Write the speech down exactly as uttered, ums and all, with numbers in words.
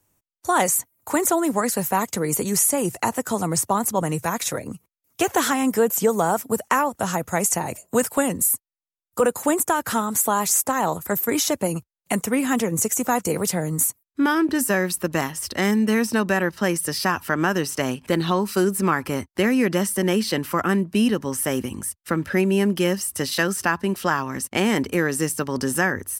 Plus, Quince only works with factories that use safe, ethical, and responsible manufacturing. Get the high-end goods you'll love without the high price tag with Quince. Go to quince.com slash style for free shipping and three sixty-five day returns. Mom deserves the best, and there's no better place to shop for Mother's Day than Whole Foods Market. They're your destination for unbeatable savings, from premium gifts to show-stopping flowers and irresistible desserts.